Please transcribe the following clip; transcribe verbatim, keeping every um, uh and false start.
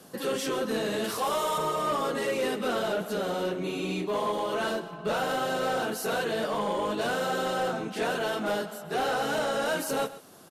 تو شده خانه برتر میبارد بر سر عالم کرمت در صف